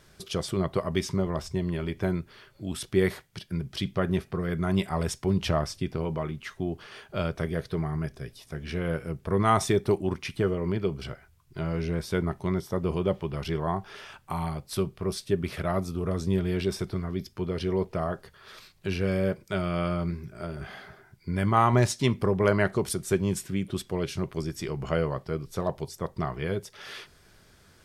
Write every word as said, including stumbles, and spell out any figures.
času na to, aby jsme vlastně měli ten úspěch případně v projednání alespoň části toho balíčku, tak jak to máme teď. Takže pro nás je to určitě velmi dobře, že se nakonec ta dohoda podařila, a co prostě bych rád zdůraznil je, že se to navíc podařilo tak, že eh, eh, nemáme s tím problém jako předsednictví tu společnou pozici obhajovat. To je docela podstatná věc.